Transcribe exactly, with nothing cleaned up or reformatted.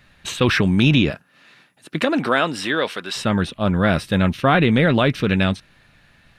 social media. It's becoming ground zero for this summer's unrest. And on Friday, Mayor Lightfoot announced